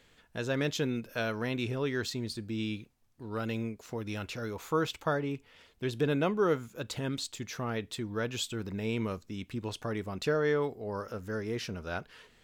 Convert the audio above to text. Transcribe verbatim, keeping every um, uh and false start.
As I mentioned, uh, Randy Hillier seems to be running for the Ontario First Party. There's been a number of attempts to try to register the name of the People's Party of Ontario or a variation of that.